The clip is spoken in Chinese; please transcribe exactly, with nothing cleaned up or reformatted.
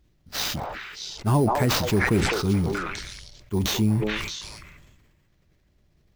然后开始就会口语、读经，